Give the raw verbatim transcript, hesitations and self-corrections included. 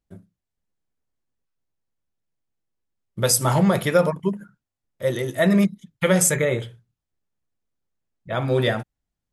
بس ما هم كده برضو. ال- الانمي شبه السجاير. يا عم قول يا عم.